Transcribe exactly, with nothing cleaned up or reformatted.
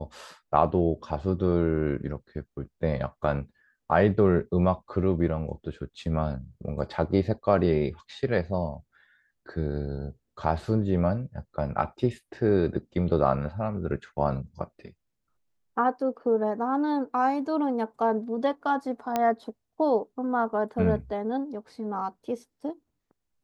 어, 나도 가수들 이렇게 볼 때 약간 아이돌 음악 그룹 이런 것도 좋지만 뭔가 자기 색깔이 확실해서 그 가수지만 약간 아티스트 느낌도 나는 사람들을 좋아하는 것 같아. 나도 그래. 나는 아이돌은 약간 무대까지 봐야 좋고, 음악을 들을 음, 때는 역시나 아티스트?